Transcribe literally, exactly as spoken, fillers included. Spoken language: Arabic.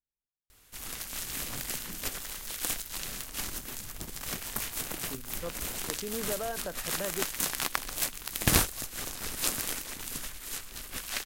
بالظبط. في ميزه بقى انت هتحبها جدا،